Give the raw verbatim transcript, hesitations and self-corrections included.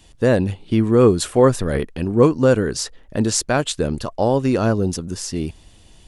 Then he rose forthright and wrote letters and dispatched them to all the islands of the sea.